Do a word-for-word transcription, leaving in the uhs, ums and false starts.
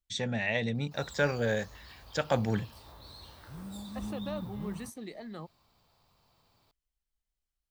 مجتمع عالمي أكثر آه، تقبلا. الشباب هم الجسم لأنهم